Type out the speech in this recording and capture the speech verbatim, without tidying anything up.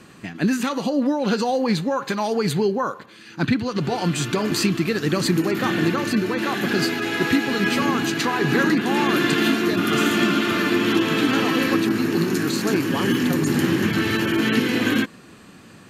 him. And this is how the whole world has always worked and always will work. And people at the bottom just don't seem to get it. They don't seem to wake up. And they don't seem to wake up because the people in charge try very hard to keep them asleep. If you had a whole bunch of people who were your slave, why would you tell them to do it?